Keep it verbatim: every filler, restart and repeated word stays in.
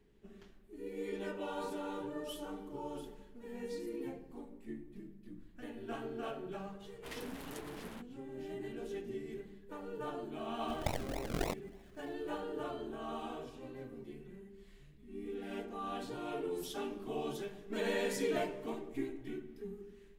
Il n'est pas un ours sans cause, mais il est concu, tu, tu, et la la la, je vais dire, la la la, et la la la, je vais vous dire. Il n'est pas un ours sans cause, mais il est concu, tu, tu.